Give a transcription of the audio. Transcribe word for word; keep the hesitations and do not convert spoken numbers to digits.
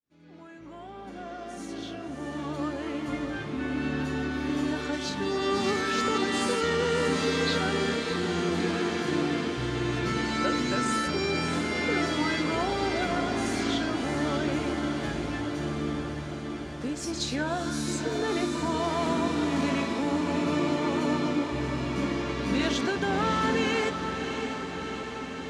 Сейчас далеко, далеко, между нами